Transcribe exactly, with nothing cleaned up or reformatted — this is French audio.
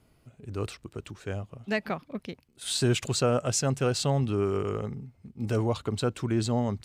et d'autres, je ne peux pas tout faire. D'accord, ok. C'est, je trouve ça assez intéressant de, d'avoir comme ça tous les ans